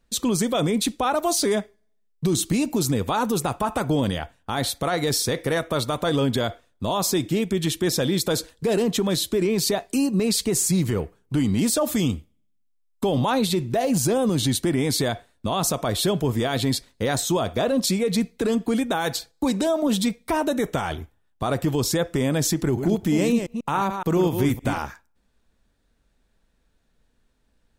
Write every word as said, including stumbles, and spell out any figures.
exclusivamente para você. Dos picos nevados da Patagônia às praias secretas da Tailândia, nossa equipe de especialistas garante uma experiência inesquecível, do início ao fim. Com mais de dez anos de experiência, nossa paixão por viagens é a sua garantia de tranquilidade. Cuidamos de cada detalhe, para que você apenas se preocupe em aproveitar.